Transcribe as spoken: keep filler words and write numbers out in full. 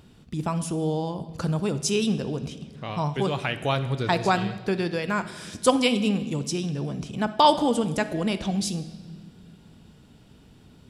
比方说可能会有接应的问题，啊，比如说海关或者海关，对对对，那中间一定有接应的问题。那包括说你在国内通信，